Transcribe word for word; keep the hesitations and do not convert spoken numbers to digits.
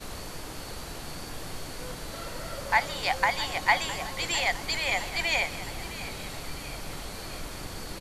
Али, Али, Али, привет, привет, привет.